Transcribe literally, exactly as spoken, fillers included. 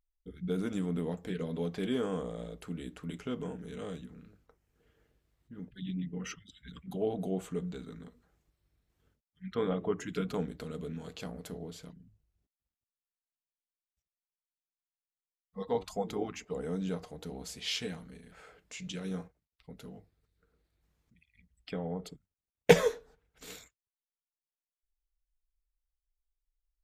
Euh, DAZN, ils vont devoir payer leurs droits télé hein, à tous les, tous les clubs, hein, mais là, ils vont, ils vont pas gagner grand-chose. C'est un gros, gros flop DAZN. Ouais. En même temps, à quoi tu t'attends en mettant l'abonnement à quarante euros, c'est encore trente euros, tu peux rien dire. Trente euros, c'est cher, mais pff, tu dis rien. Trente euros. Quarante.